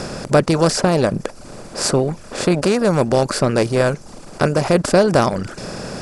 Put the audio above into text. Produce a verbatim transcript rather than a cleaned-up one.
but he was silent. So she gave him a box on the ear and the head fell down.